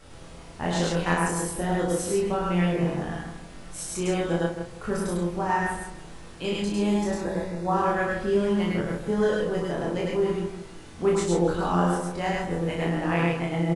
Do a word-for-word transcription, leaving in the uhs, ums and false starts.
I shall cast a spell of sleep on Mariana, steal the crystal flask, empty it of the water of healing, and refill it with a liquid which will cause death within a night and